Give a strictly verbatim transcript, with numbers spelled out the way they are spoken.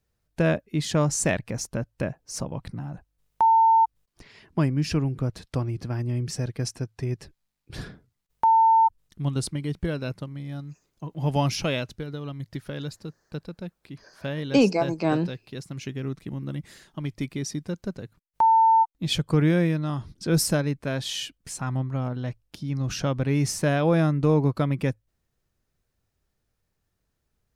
és a szerkesztette szavaknál. Mai műsorunkat tanítványaim szerkesztettét. Mondasz még egy példát, ami ilyen, ha van saját például, amit ti fejlesztettetek ki? Fejlesztettetek igen, igen. ki, ezt nem sikerült kimondani, amit ti készítettetek? És akkor jöjjön az összeállítás számomra a legkínosabb része, olyan dolgok, amiket